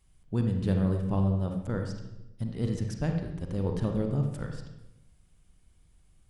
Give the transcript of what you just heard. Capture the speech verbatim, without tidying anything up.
Women generally fall in love first, and it is expected that they will tell their love first.